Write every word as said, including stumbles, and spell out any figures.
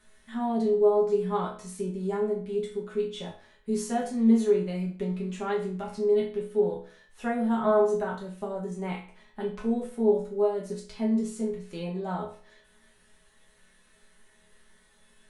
Hard and worldly heart to see the young and beautiful creature, whose certain misery they had been contriving but a minute before, throw her arms about her father's neck, and pour forth words of tender sympathy and love.